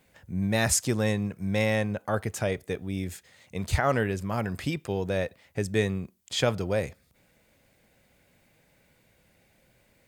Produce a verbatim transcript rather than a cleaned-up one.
masculine man archetype that we've encountered as modern people that has been shoved away.